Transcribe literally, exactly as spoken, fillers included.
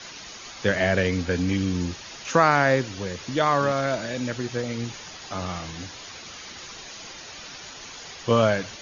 they're adding the new tribe with Yara and everything. Um, but